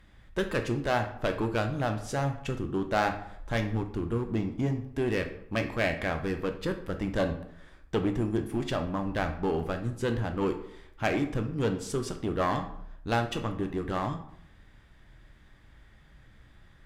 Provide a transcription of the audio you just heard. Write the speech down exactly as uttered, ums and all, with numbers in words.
Tất cả chúng ta phải cố gắng làm sao cho thủ đô ta thành một thủ đô bình yên, tươi đẹp, mạnh khỏe cả về vật chất và tinh thần. Tổng Bí thư Nguyễn Phú Trọng mong Đảng bộ và nhân dân Hà Nội hãy thấm nhuần sâu sắc điều đó, làm cho bằng được điều đó.